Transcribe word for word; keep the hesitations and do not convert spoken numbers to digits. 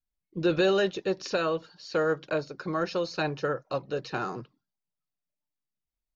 The village itself served as the commercial centre of the town.